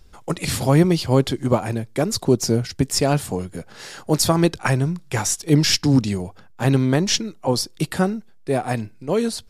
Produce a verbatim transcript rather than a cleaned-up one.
Und ich freue mich heute über eine ganz kurze Spezialfolge. Und zwar mit einem Gast im Studio. Einem Menschen aus Ickern, der ein neues